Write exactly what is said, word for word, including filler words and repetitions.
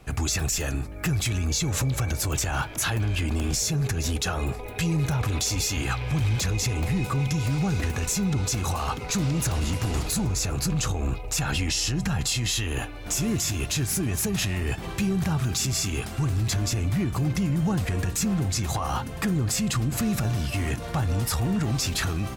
步向前，更具领袖风范的作家才能与您相得益彰。B M W 七系为您呈现月供低于万元的金融计划，助您早一步坐享尊崇，驾驭时代趋势。即日起至四月三十日 ，B M W 七系为您呈现月供低于万元的金融计划，更有七重非凡礼遇，伴您从容启程。